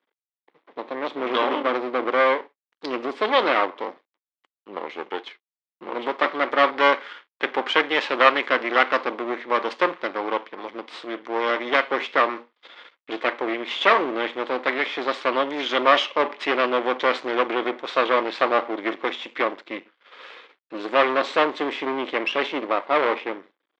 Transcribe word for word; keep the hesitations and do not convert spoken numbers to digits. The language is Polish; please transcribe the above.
Natomiast może no. być bardzo dobre, niedocenione auto. Może być. Może. No bo tak naprawdę te poprzednie sedany Cadillaca to były chyba dostępne w Europie. Można to sobie było jakoś tam, że tak powiem, ściągnąć. No to tak jak się zastanowisz, że masz opcję na nowoczesny, dobrze wyposażony samochód wielkości piątki z wolnossącym silnikiem sześć i dwa V osiem.